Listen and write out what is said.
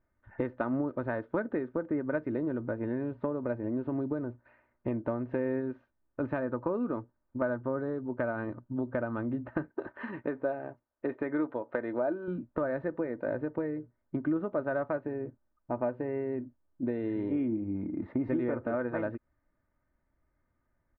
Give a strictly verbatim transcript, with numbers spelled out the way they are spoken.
Está muy, o sea, es fuerte, es fuerte y es brasileño. Los brasileños, todos los brasileños son muy buenos. Entonces, o sea, le tocó duro para el pobre Bucaram- Bucaramanguita esta, este grupo, pero igual todavía se puede, todavía se puede incluso pasar a fase, a fase de, Sí, sí, de sí, Libertadores a la perfectamente.